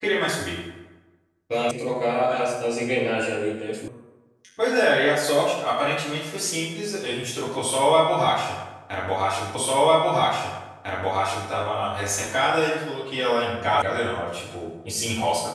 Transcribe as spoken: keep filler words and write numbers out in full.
Queria mais subir. Para trocar as, as engrenagens ali dentro. Pois é, e a sorte aparentemente foi simples, a gente trocou só a borracha. Era a borracha, trocou só a borracha. Era a borracha que estava ressecada e ele falou que ia lá em casa, galera, tipo, e se enrosca.